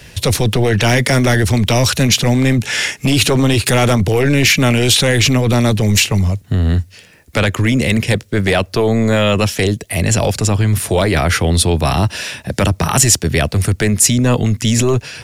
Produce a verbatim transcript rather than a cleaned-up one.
der Photovoltaikanlage vom Dach den Strom nimmt, nicht ob man nicht gerade einen polnischen, einen österreichischen oder einen Atomstrom hat. Mhm. Bei der Green N C A P-Bewertung, äh, da fällt eines auf, das auch im Vorjahr schon so war. Bei der Basisbewertung für Benziner und Diesel,